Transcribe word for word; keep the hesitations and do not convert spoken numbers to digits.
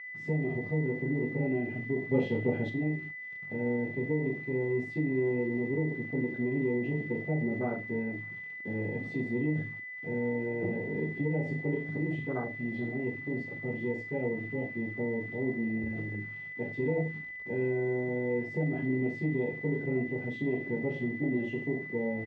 سامح وخير كل كان نحبوك برشا توحشني. آه كذلك ياسين المبروك لكلك معية وجدت القادمة بعد آه اف سي زريخ. آه في راسي يقول لك تخلوش تلعب في جمعية تونس أخر جي اس كا والتوافي تعود من الاحتراف. آه سامح من مرسيليا يقول لك رانا توحشناك برشا، نتمنى نشوفوك آه